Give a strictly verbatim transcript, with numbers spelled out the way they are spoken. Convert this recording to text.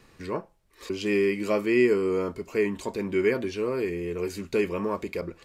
juin. J'ai gravé euh, à peu près une trentaine de verres déjà et le résultat est vraiment impeccable.